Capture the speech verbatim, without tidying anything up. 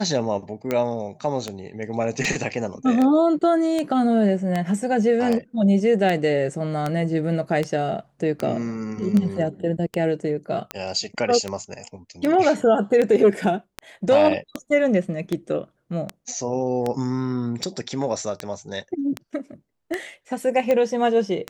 話はまあ僕がもう彼女に恵まれているだけなので、本当にいい彼女ですね。さすが自分はい。でもうにじゅう代でそんなね、自分の会社といううか、ビジネスやっーん。てるだけあるというか、いや、しっかりしてますね、本当に。肝が据わってるというか、どうはい。してるんですね、きっと。もう。そう、うーん、ちょっと肝が据わってますね。さすが広島女子。